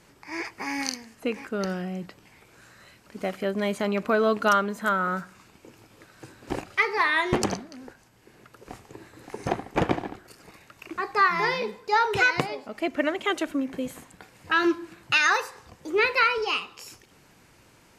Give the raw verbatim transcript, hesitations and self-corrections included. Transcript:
They're good. But that feels nice on your poor little gums, huh? I'm done. I'm done. Okay, put it on the counter for me, please. Um, Alice, it's not done yet.